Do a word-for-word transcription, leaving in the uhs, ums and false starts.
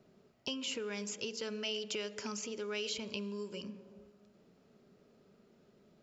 Insurance is a major consideration in moving.